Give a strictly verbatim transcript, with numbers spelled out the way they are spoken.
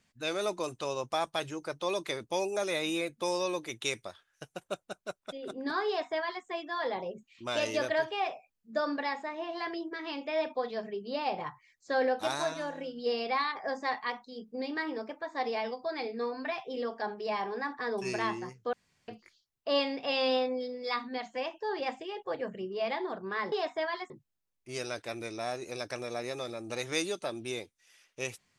Démelo con todo, papa, yuca, todo lo que póngale ahí, eh, todo lo que quepa. Sí, no, y ese vale seis dólares. Que yo creo Imagínate. que Don Brazas es la misma gente de Pollo Riviera, solo que Pollo Ah, Riviera, o sea, aquí me imagino que pasaría algo con el nombre y lo cambiaron a, a Don Brazas. sí. En, en Las Mercedes todavía sigue el Pollo Riviera normal. Y ese vale. Y en la Candelaria, en la Candelaria no, en la Andrés Bello también.